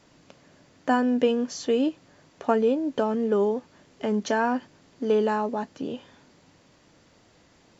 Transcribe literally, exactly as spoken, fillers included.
Tan Beng Swee Pauline Dawn Loh and Jah Lelawati